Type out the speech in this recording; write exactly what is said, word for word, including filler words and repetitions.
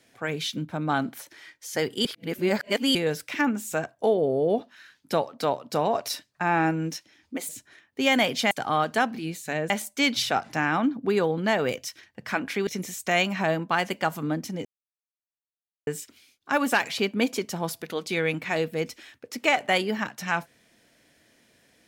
operation per month. So even if you have years cancer or dot, dot, dot, and Miss the N H S R W says, yes, did shut down. We all know it. The country was into staying home by the government, and it's I was actually admitted to hospital during COVID, but to get there, you had to have